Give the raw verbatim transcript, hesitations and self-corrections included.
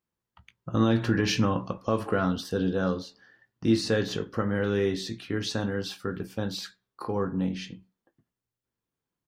Unlike traditional above-ground citadels, these sites are primarily secure centers for defense coordination.